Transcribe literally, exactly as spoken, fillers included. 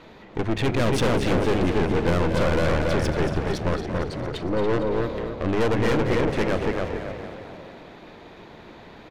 If we took out seventeen fifty, then the downside I anticipate that this market is much lower. On the other hand, if we can take out